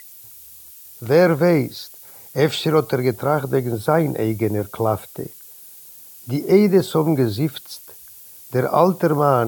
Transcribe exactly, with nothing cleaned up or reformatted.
Wer weiß, öfter hat er getracht wegen sein eigener Klafte. Die Eides haben gesifzt, der alte Mann